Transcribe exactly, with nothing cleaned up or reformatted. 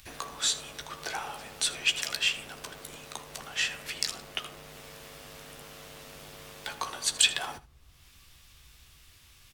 Jako snídku trávin, co ještě leží na potníku po našem výletu. Nakonec přidám